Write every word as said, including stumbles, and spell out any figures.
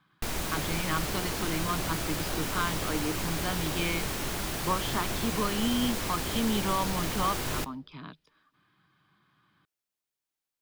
همچنین امثال سلیمان فصل بیست و پنج آیه پانزده میگه با شکیبایی حاکمی را مجاب توان کرد.